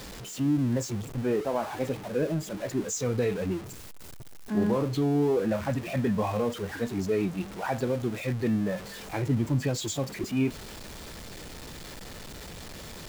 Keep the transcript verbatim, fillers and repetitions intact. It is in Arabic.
في الناس اللي بتحب طبعا الحاجات الحراقه فالاكل الاسيوي ده يبقى ليه. وبرده لو حد بيحب البهارات والحاجات اللي زي دي، وحد برده بيحب الحاجات اللي بيكون فيها صوصات كتير